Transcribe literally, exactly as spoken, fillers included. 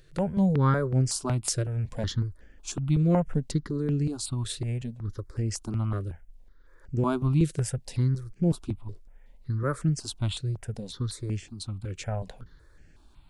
Don't know why one slight set of impression should be more particularly associated with a place than another, though I believe this obtains with most people, in reference especially to the associations of their childhood.